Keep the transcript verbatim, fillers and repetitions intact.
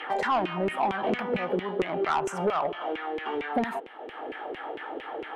tone move on and compare the woodworm brass as well. Then